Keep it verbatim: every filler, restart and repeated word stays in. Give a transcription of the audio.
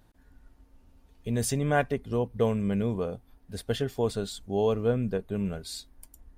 In a cinematic rope-down maneuver, the Special Forces overwhelm the criminals.